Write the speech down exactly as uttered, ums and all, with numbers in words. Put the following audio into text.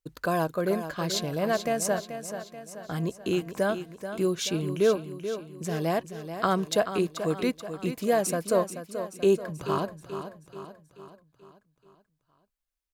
भूतकाळाकडेन खाशेलें नातें आसा, आनी एकदां त्यो शेणल्यो जाल्यार आमच्या एकवटीत इतिहासाचो एक भाग